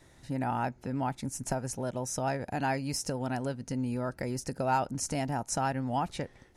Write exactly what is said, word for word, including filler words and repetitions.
You know, I've been watching since I was little. So I and I used to, when I lived in New York, I used to go out and stand outside and watch it.